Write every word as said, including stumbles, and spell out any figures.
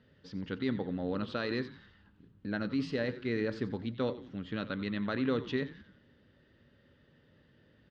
hace mucho tiempo, como Buenos Aires. La noticia es que desde hace poquito funciona también en Bariloche.